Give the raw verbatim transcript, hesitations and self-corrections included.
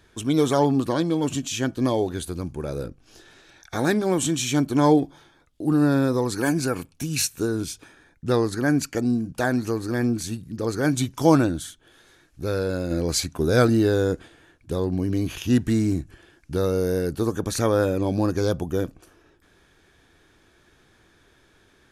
Els millors àlbums de l'any mil nou-cents seixanta-nou, aquesta temporada. A l'any mil nou-cents seixanta-nou, una dels grans artistes, dels grans cantants, dels grans, de les grans icones de la psicodèlia, del moviment hippie, de tot el que passava en el món en aquella època,